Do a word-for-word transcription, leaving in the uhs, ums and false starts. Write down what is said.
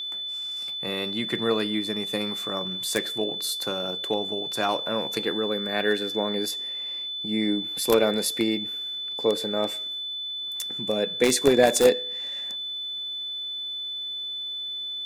And you can really use anything from six volts to twelve volts out. I don't think it really matters as long as you slow down the speed close enough. But basically that's it.